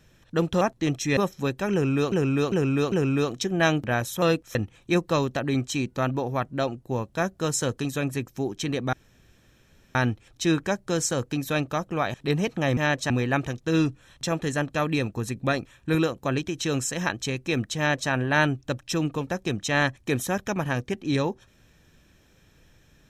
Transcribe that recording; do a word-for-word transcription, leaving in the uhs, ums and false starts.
đồng thời tuyên truyền phối hợp với các lực lượng lực lượng lực lượng lực lượng chức năng rà soát phần yêu cầu tạm đình chỉ toàn bộ hoạt động của các cơ sở kinh doanh dịch vụ trên địa bàn, trừ các cơ sở kinh doanh các loại đến hết ngày mười lăm tháng tư. Trong thời gian cao điểm của dịch bệnh, lực lượng quản lý thị trường sẽ hạn chế kiểm tra tràn lan, tập trung công tác kiểm tra, kiểm soát các mặt hàng thiết yếu